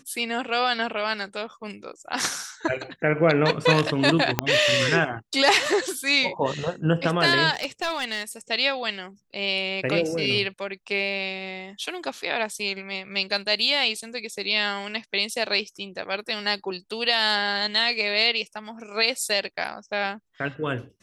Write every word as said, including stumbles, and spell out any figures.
Si nos roban, nos roban a todos juntos. Tal, tal cual, ¿no? Somos un grupo, no somos nada. Claro, sí. Ojo, no, no está, está mal, ¿eh? Está bueno eso, estaría bueno eh, estaría coincidir, bueno. Porque yo nunca fui a Brasil, me, me encantaría y siento que sería una experiencia re distinta, aparte de una cultura nada que ver y estamos re cerca, o sea... Tal cual.